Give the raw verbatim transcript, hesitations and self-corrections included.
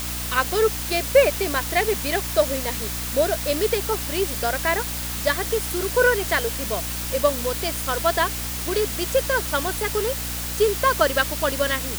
आगरु केबे एते मात्रा रे विरक्त होई नाही। मोर एमिते एक फ्रिज दरकार जहा कि सुरखुरो रे चालुथिबो एवं मोते सर्वदा गुडी विचित्र समस्या को नै चिंता करबा को पड़िबो नाही।